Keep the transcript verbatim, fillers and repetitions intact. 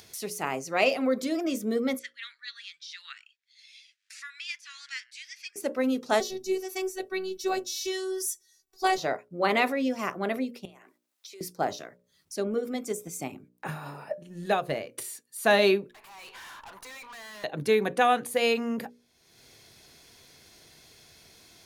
exercise, right? And we're doing these movements that we don't really enjoy. For me, it's all about do the things that bring you pleasure, do the things that bring you joy, choose pleasure whenever you have, whenever you can, choose pleasure. So movement is the same. Oh, love it. So, okay, I'm doing my, I'm doing my dancing.